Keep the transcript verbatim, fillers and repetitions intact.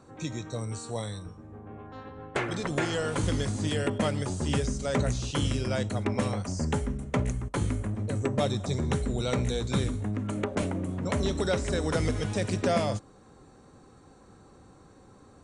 Piggyton swine. Me did wear for me fear upon me face like a shield, like a mask. Everybody think me cool and deadly. Nothing you could have said would have made me take it off.